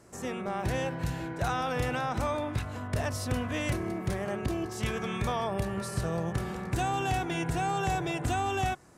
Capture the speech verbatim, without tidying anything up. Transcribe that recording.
In my head, darling, I hope that you'll be when I need you the most. So don't let me, don't let me, don't let me